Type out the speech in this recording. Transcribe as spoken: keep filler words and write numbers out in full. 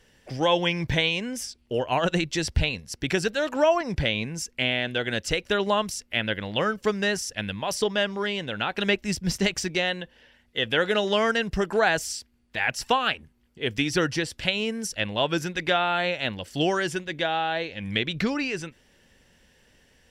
growing pains, or are they just pains? Because if they're growing pains and they're going to take their lumps and they're going to learn from this and the muscle memory and they're not going to make these mistakes again, if they're going to learn and progress, that's fine. If these are just pains and Love isn't the guy and LaFleur isn't the guy and maybe Goody isn't,